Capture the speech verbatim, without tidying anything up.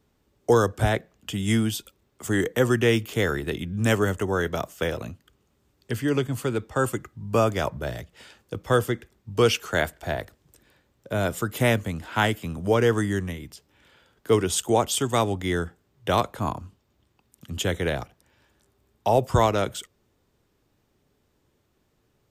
or a pack to use for your everyday carry that you never have to worry about failing. If you're looking for the perfect bug out bag, the perfect bushcraft pack uh, for camping, hiking, whatever your needs, go to squatch survival gear dot com and check it out. All products